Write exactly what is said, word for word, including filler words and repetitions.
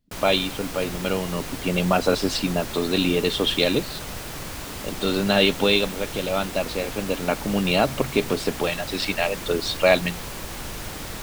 país o el país número uno que tiene más asesinatos de líderes sociales. Entonces nadie puede, digamos, aquí a levantarse a defender la comunidad porque pues se pueden asesinar. Entonces realmente